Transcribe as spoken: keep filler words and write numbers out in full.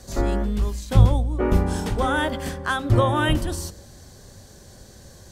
single soul. What I'm going to say.